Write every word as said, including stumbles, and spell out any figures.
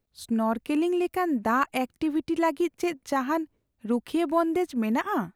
Snorkelling ᱞᱮᱠᱟᱱ ᱫᱟᱜ activity ᱞᱟᱹᱜᱤᱫ ᱪᱮᱫ ᱡᱟᱦᱟᱱ ᱨᱩᱠᱷᱤᱭᱟᱹ ᱵᱚᱱᱫᱮᱡ ᱢᱮᱱᱟᱜᱼᱟ ?